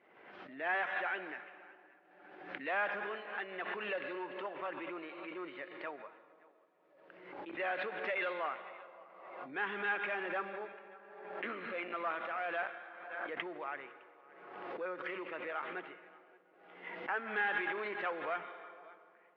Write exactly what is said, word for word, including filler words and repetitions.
لا يخدعنك، لا تظن أن كل الذنوب تغفر بدون بدون توبة. إذا تبت إلى الله مهما كان ذنبك فإن الله تعالى يتوب عليك ويدخلك في رحمته. أما بدون توبة